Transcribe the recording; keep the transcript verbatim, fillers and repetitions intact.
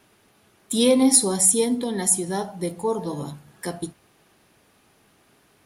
Tiene su asiento en la ciudad de Córdoba, capital.